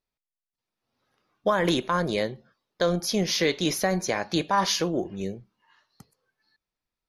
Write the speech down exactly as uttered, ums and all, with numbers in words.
万历八年，登进士第三甲第八十五名。